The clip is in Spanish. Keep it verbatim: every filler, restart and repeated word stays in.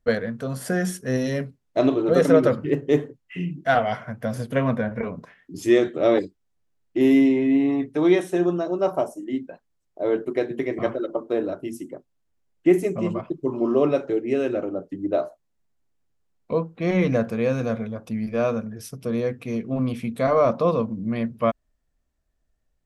Pero entonces, eh, Ah, no, pues me voy a toca a hacer mí. otra. Ah, va, entonces pregúntame, pregúntame. Cierto, a ver. Y te voy a hacer una, una facilita. A ver, tú que a ti te encanta Va, la parte de la física. ¿Qué va, va. científico formuló la teoría de la relatividad? Ok, la teoría de la relatividad, esa teoría que unificaba a todo. Me